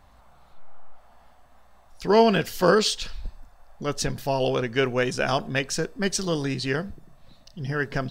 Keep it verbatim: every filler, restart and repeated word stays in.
Throwing it first lets him follow it a good ways out, makes it makes it a little easier. And here he comes